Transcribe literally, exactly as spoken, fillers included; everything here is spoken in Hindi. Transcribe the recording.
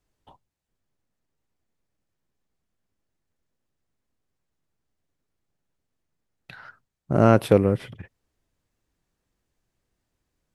हाँ चलो चलो।